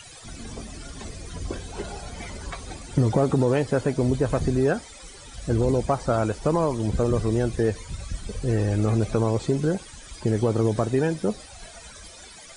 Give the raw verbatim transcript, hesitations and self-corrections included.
Lo cual, como ven, se hace con mucha facilidad. El bolo pasa al estómago, como saben los rumiantes, eh, no es un estómago simple, tiene cuatro compartimentos.